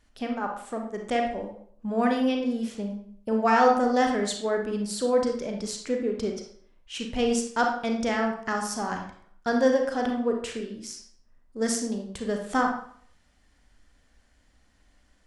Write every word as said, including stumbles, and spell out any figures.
came up from the depot morning and evening, and while the letters were being sorted and distributed, she paced up and down outside, under the cottonwood trees, listening to the thump